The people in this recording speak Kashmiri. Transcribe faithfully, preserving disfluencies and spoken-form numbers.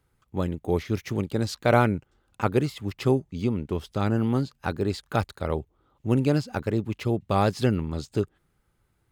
وۄنۍ کٲشُر چھُ وٕنکیٚنس کران اگر أسۍ وٕچھو یِم دوستانن منٛز اگر أسۍ کتھ کرو وٕنکیٚنس اگرے وٕچھو بازرن منٛز تہٕ